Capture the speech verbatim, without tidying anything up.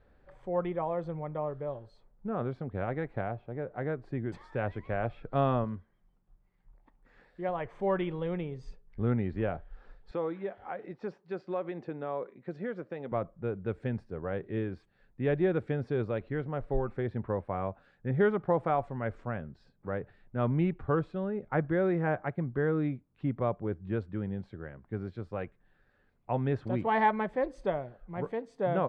forty dollars and one dollar bills. No, there's some cash. I got cash. I got I got a secret stash of cash. Um, you got like forty loonies. Loonies, yeah. So yeah, I, it's just just loving to know, because here's the thing about the the Finsta, right? Is the idea of the Finsta is like, here's my forward-facing profile, and here's a profile for my friends, right? Now, me personally, I barely had, I can barely keep up with just doing Instagram, because it's just like, I'll miss weeks. That's why I have my Finsta. My R- Finsta. No,